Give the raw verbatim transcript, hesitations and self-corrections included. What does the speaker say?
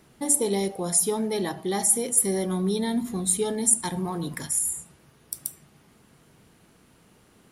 Las funciones de la ecuación de Laplace se denominan funciones armónicas.